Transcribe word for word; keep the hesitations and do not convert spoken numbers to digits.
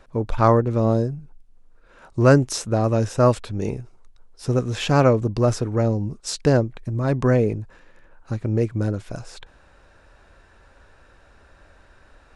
O power divine, lend'st thou thyself to me, so that the shadow of the blessed realm stamped in my brain I can make manifest.